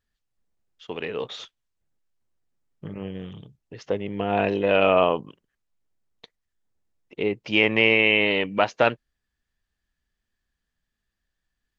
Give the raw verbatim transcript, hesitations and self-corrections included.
sobre dos. Mm, este animal ah, eh, tiene bastante